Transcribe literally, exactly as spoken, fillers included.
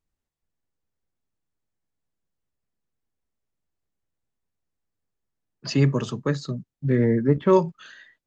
Sí, por supuesto. De, de hecho,